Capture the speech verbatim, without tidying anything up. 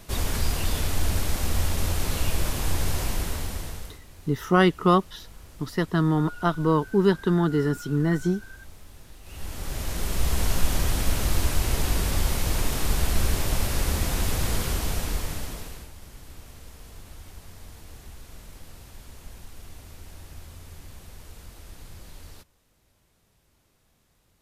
Les Freikorps, dont certains membres arborent ouvertement des insignes nazis,